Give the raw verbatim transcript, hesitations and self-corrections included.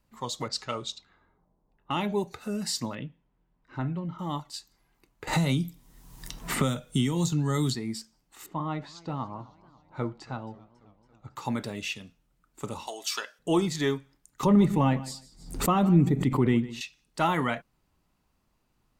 across West Coast. I will personally, hand on heart, pay for yours and Rosie's five-star hotel accommodation for the whole trip. All you need to do, economy flights, five hundred fifty quid each, direct.